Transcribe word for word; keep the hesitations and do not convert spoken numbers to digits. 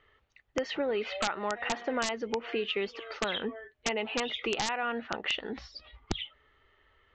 This release brought more customizable features to Plone, and enhanced the add-on functions.